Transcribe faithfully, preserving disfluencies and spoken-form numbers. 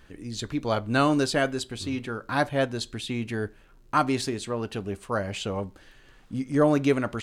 These are people I've known that's had this procedure. I've had this procedure. Obviously, it's relatively fresh, so you're only given a